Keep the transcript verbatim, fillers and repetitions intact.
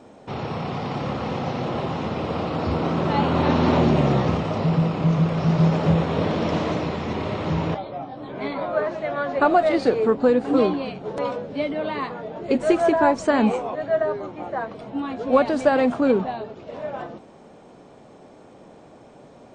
How much is it for a plate of food? It's sixty-five cents. What does that include?